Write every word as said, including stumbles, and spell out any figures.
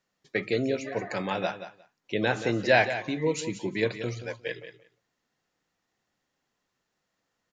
pequeños por camada, que nacen ya activos y cubiertos de pelo.